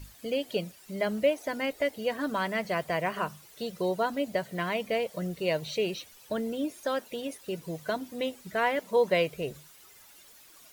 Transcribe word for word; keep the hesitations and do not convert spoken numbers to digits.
लेकिन लंबे समय तक यह माना जाता रहा कि गोवा में दफनाए गए उनके अवशेष उन्नीस सौ तीस के भूकंप में गायब हो गए थे।